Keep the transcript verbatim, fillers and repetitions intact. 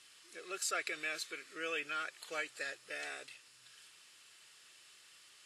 It looks like a mess, but it's really not quite that bad.